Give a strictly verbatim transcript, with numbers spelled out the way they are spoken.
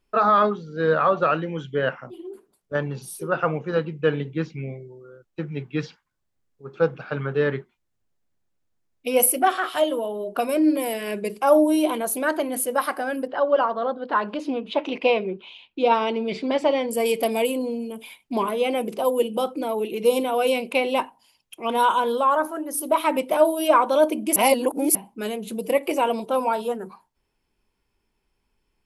صراحة عاوز عاوز أعلمه سباحة، لأن السباحة مفيدة جدا للجسم وبتبني الجسم وتفتح المدارك. هي السباحة حلوة، وكمان آه، بتقوي. أنا سمعت إن السباحة كمان بتقوي العضلات بتاع الجسم بشكل كامل. يعني مش مثلا زي تمارين معينة بتقوي البطن أو الإيدين أو أيا كان، لأ. أنا اللي أعرفه إن السباحة بتقوي عضلات الجسم، ما أنا مش بتركز على منطقة معينة.